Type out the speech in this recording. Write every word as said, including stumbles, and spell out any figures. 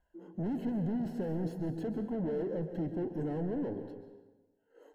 We can do things the typical way of people in our world.